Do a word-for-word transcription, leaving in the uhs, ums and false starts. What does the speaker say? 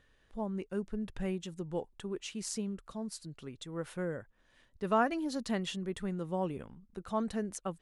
upon the opened page of the book to which he seemed constantly to refer, dividing his attention between the volume, the contents of